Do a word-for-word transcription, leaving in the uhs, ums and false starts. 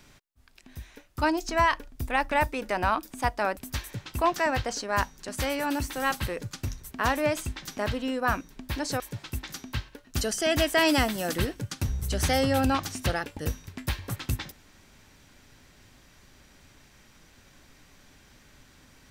こんにちは、ブラックラピッドの佐藤。今回私は女性用のストラップ アールエスダブリューワン の紹介。女性デザイナーによる女性用のストラップ。